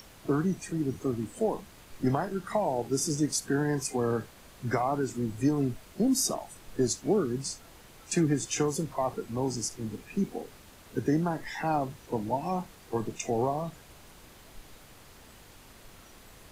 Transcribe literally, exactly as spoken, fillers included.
thirty-three to thirty-four. You might recall this is the experience where God is revealing himself, his words, to his chosen prophet Moses and the people, that they might have the law or the Torah